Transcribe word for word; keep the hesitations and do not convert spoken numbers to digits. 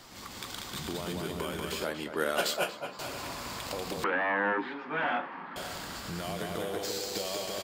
Blinded by the shiny brass. All the bears is that. Not a gold star.